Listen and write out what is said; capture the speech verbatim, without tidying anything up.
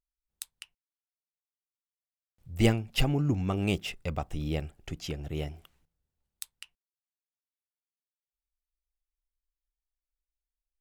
Dhiang' chamo lum mang'ich e bath yien to chieng' rieny.